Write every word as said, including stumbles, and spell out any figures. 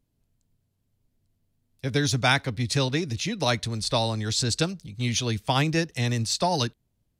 If there's a backup utility that you'd like to install on your system, you can usually find it and install it